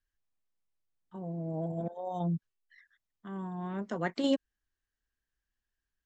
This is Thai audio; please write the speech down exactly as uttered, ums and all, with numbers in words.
อ๋ออ๋อแต่ว่าดี